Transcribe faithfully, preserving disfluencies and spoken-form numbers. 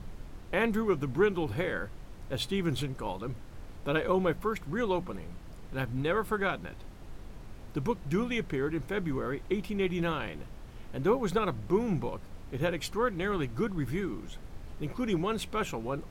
Andrew of the Brindled Hair, as Stevenson called him, that I owe my first real opening, and I've never forgotten it. The book duly appeared in February eighteen eighty-nine, and though it was not a boom book, it had extraordinarily good reviews, including one special one